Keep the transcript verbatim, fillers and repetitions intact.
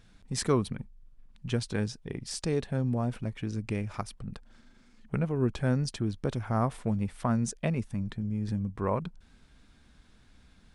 He scolds me, just as a stay-at-home wife lectures a gay husband, who never returns to his better half when he finds anything to amuse him abroad.